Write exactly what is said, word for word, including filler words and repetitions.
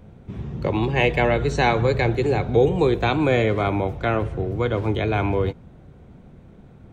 Cộng hai camera phía sau với cam chính là bốn mươi tám mê và một camera phụ với độ phân giải là mười.